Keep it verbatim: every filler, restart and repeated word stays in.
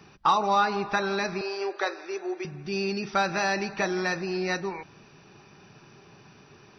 أرأيت الذي يكذب بالدين فذلك الذي يدع